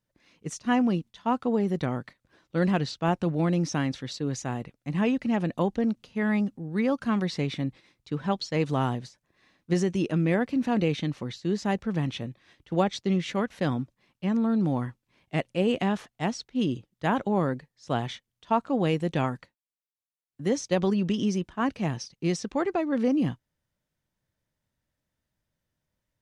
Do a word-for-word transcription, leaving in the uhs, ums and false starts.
It's time we talk away the dark, learn how to spot the warning signs for suicide, and how you can have an open, caring, real conversation to help save lives. Visit the American Foundation for Suicide Prevention to watch the new short film and learn more at afsp.org slash talkawaythedark. This W B E Z podcast is supported by Ravinia.